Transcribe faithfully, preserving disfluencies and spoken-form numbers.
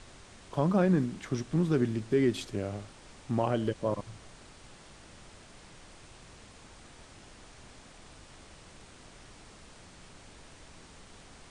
Kanka aynen çocukluğumuzla birlikte geçti ya. Mahalle falan.